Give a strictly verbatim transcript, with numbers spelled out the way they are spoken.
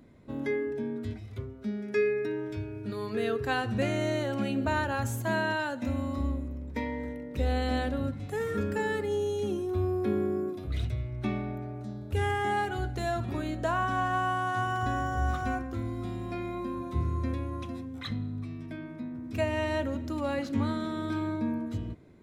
No meu cabelo embaraçado, quero teu carinho, quero teu cuidado, quero tuas mãos